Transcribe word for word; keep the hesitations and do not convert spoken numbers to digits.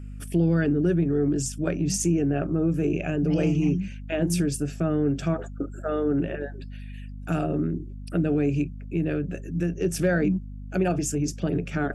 floor in the living room is what you see in that movie, and the Man. way he answers the phone, talks to the phone, and um, and the way he, you know, the, the, it's very. I mean, obviously he's playing a character.